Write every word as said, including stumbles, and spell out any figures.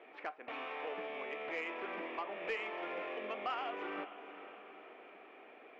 Schat en om mooie kreten, maar om weten om mijn mazen.